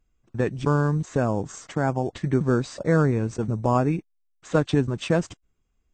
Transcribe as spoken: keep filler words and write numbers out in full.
that germ cells travel to diverse areas of the body, such as the chest,